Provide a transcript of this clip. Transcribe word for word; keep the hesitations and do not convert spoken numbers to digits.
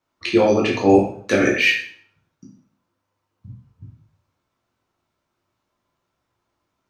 archaeological damage.